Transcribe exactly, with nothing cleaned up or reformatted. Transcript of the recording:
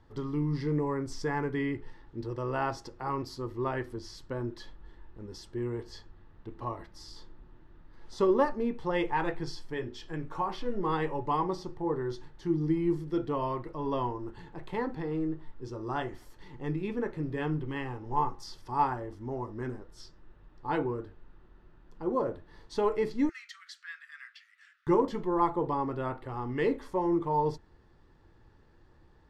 delusion or insanity until the last ounce of life is spent and the spirit departs. So let me play Atticus Finch and caution my Obama supporters to leave the dog alone. A campaign is a life, and even a condemned man wants five more minutes. I would. I would. So if you need to expend energy, go to Barack Obama dot com, make phone calls,